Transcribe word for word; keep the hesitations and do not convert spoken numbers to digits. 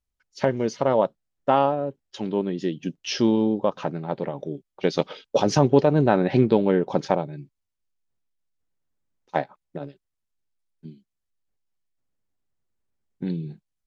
삶을 살아왔다 정도는 이제 유추가 가능하더라고. 그래서 관상보다는 나는 행동을 관찰하는 파야, 나는. 음, 음.